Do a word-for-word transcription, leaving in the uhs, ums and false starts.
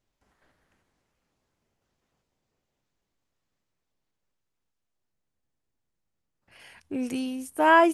Listo. Ay,